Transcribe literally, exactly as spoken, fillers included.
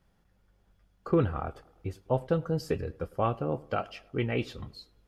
Koenraad is often considered the father of Dutch Renaissance.